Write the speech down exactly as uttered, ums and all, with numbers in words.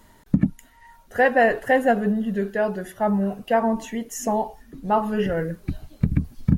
treize avenue du Docteur de Framont, quarante-huit, cent, Marvejols